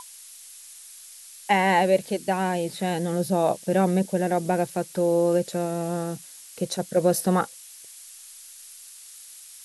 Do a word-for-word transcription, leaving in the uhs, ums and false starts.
Eh, perché dai, cioè, non lo so, però a me quella roba che ha fatto, che ci ha, che ci ha proposto, ma